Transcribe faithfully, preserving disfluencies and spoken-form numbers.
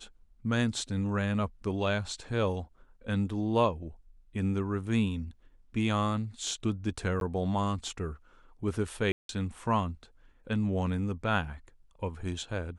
Manston ran up the last hill, and lo! in the ravine beyond stood the terrible monster, with a face in front and one in the back of his head.